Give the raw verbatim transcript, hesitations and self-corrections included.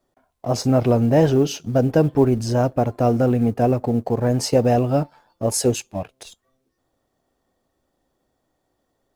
Els neerlandesos van temporitzar per tal de limitar la concurrència belga als seus ports.